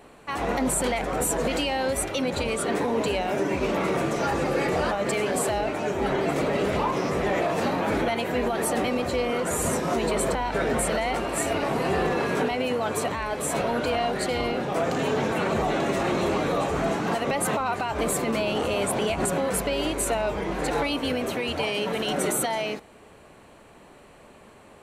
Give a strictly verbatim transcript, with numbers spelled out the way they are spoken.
And selects videos, images and audio by doing so. Then if we want some images, we just tap and select. Maybe we want to add some audio too. Now the best part about this for me is the export speed. So to preview in three D we need to save